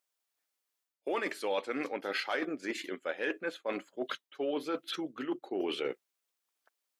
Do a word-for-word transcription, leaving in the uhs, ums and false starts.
Honigsorten unterscheiden sich im Verhältnis von Fructose zu Glucose.